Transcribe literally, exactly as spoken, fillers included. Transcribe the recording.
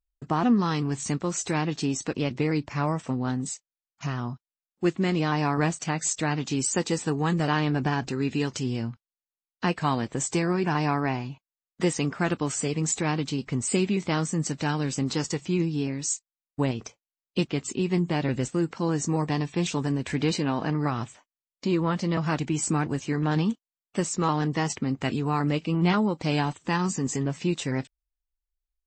Bottom line, with simple strategies but yet very powerful ones. How? With many I R S tax strategies such as the one that I am about to reveal to you. I call it the steroid I R A. This incredible saving strategy can save you thousands of dollars in just a few years. Wait. It gets even better. This loophole is more beneficial than the traditional and Roth. Do you want to know how to be smart with your money? The small investment that you are making now will pay off thousands in the future if